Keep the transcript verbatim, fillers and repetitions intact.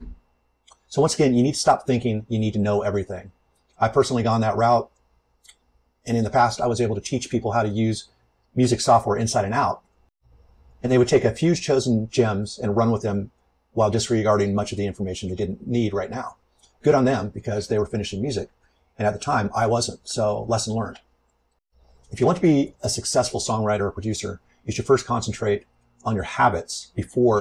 So once again, you need to stop thinking you need to know everything. I've personally gone that route. And in the past, I was able to teach people how to use music software inside and out. And they would take a few chosen gems and run with them while disregarding much of the information they didn't need right now. Good on them, because they were finishing music. And at the time, I wasn't. So lesson learned. If you want to be a successful songwriter or producer, you should first concentrate on your habits before